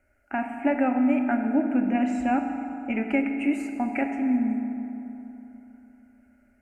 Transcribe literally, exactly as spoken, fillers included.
a flagorné un groupe d'achats et le cactus en catimini.